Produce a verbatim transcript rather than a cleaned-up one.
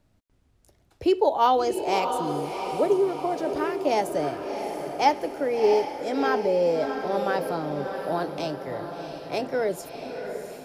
People always ask me, where do you record your podcast at? At the crib, in my bed, on my phone, on Anchor. Anchor is